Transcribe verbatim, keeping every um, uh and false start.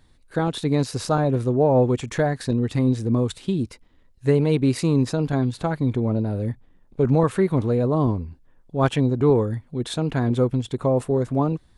Crouched against the side of the wall which attracts and retains the most heat, they may be seen sometimes talking to one another, but more frequently alone, watching the door, which sometimes opens to call forth one